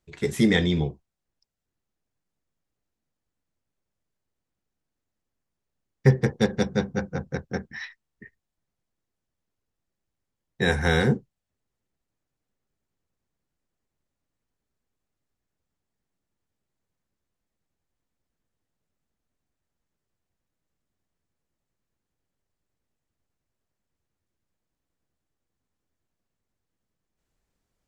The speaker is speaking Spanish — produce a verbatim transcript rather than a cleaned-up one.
Es que sí me animo. Ajá.